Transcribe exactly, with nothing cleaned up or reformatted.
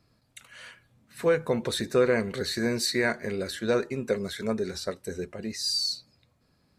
Fue compositora en residencia en la Ciudad Internacional de las Artes de París.